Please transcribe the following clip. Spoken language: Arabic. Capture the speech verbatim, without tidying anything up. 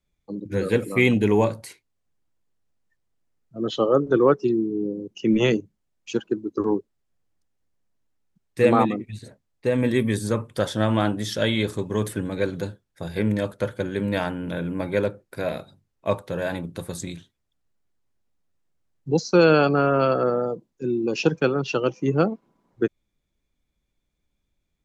الحمد لله شغال رب فين العالمين. دلوقتي؟ أنا شغال دلوقتي كيميائي في شركة بترول في تعمل معمل. ايه بز- تعمل ايه بالظبط؟ عشان انا ما عنديش اي خبرات في المجال ده، فهمني اكتر، كلمني عن مجالك اكتر يعني بالتفاصيل. بص أنا الشركة اللي أنا شغال فيها